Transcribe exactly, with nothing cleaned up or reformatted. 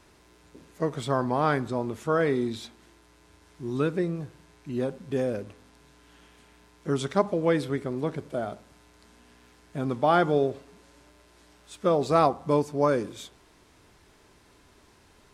focus our minds on the phrase, living yet dead. There's a couple ways we can look at that. And the Bible spells out both ways.